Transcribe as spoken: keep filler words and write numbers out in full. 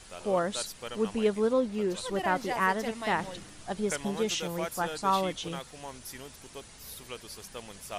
Force would be of little use without the added effect of his condition reflexology.